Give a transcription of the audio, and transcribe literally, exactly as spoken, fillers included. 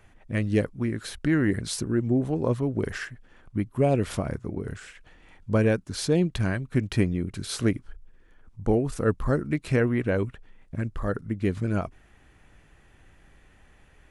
and yet we experience the removal of a wish. We gratify the wish, but at the same time continue to sleep. Both are partly carried out and partly given up.